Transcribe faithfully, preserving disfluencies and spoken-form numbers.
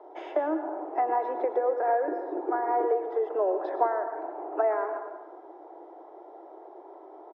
En hij ziet er dood uit, maar hij leeft dus nog. Zeg maar, nou ja...